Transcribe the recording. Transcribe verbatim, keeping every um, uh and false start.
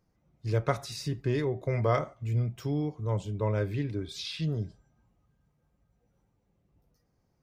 Il a participé au combat d'une tour dans, une, dans la ville de Chigny.